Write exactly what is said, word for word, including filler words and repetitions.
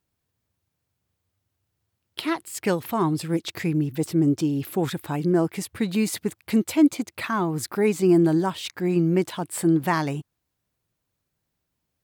Catskill Farms' rich, creamy vitamin D fortified milk is produced with contented cows grazing in the lush green mid-Hudson Valley.